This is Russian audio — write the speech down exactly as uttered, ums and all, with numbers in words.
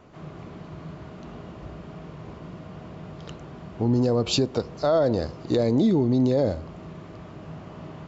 У меня вообще-то Аня, и они у меня.